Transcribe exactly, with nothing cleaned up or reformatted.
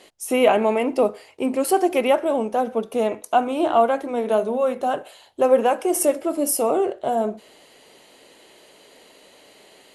Sí, al momento. Incluso te quería preguntar, porque a mí, ahora que me gradúo y tal, la verdad que ser profesor, eh,